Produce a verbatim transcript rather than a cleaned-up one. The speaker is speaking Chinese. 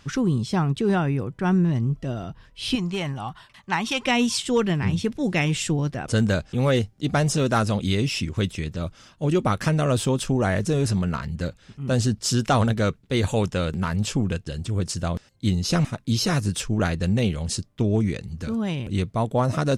武术影像就要有专门的训练了，哪一些该说的，哪一些不该说的。真的，因为一般社会大众也许会觉得，我就把看到了说出来，这有什么难的？嗯、但是知道那个背后的难处的人就会知道，影像一下子出来的内容是多元的，对，也包括它的